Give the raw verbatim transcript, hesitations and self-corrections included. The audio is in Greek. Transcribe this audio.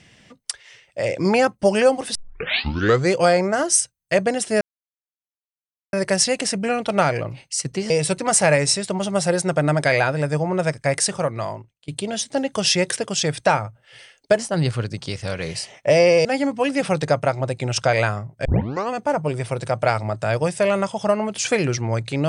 ε, μια πολύ όμορφη. Δηλαδή, ο ένας έμπαινε στη διαδικασία και συμπλήρωνε τον άλλον. Σε τι... Ε, στο τι μας αρέσει, στο πόσο μας αρέσει να περνάμε καλά. Δηλαδή, εγώ ήμουν δεκαέξι χρονών και εκείνος ήταν είκοσι έξι είκοσι επτά. Πέρσι ήταν διαφορετική, θεωρείς? Ε, να με πολύ διαφορετικά πράγματα εκείνος καλά. Ε, με πάρα πολύ διαφορετικά πράγματα. Εγώ ήθελα να έχω χρόνο με τους φίλους μου. Εκείνος